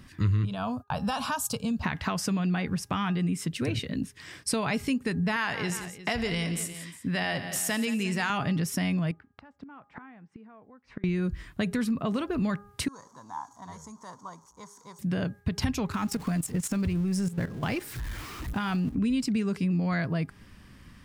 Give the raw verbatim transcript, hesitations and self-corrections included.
Mm-hmm. You know, I, that has to impact how someone might respond in these situations. So I think that that is, is evidence, evidence that sending these out and just saying like, test them out, try them, see how it works for you. Like there's a little bit more to it than that. And I think that like if, if the potential consequence is somebody loses their life, um, we need to be looking more at like,